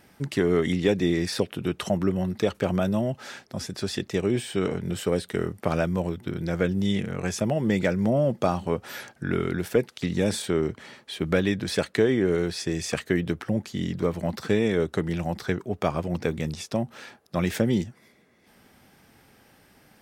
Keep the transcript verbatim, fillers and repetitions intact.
qu'il y a des sortes de tremblements de terre permanents dans cette société russe, ne serait-ce que par la mort de Navalny récemment, mais également par le, le fait qu'il y a ce, ce balai de cercueils, ces cercueils de plomb qui doivent rentrer, comme ils rentraient auparavant d'Afghanistan, dans les familles.